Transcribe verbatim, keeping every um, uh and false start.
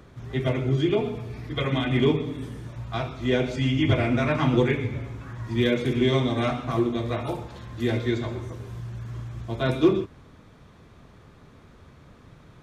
এবার বুঝিল এবার মানিল আর জিআরসি এবার আন্ডারে কাম করে জিআরসি লিও নরা তালুকাত রাখো জিআরসি সাপোর্ট করো অর্থাৎ